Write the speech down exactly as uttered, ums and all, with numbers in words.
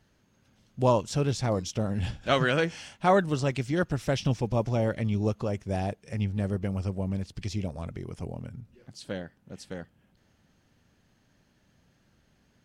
Well, so does Howard Stern. Oh, really? Howard was like, if you're a professional football player and you look like that and you've never been with a woman, it's because you don't want to be with a woman. That's fair. That's fair.